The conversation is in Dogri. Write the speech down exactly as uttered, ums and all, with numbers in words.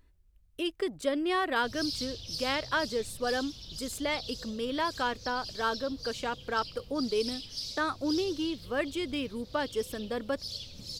इक जन्या रागम च गैर हाजर स्वरम जिसलै इक मेलाकार्ता रागम कशा प्राप्त होंदे न तां उ'नें गी वर्ज्य दे रूपा च संदर्भत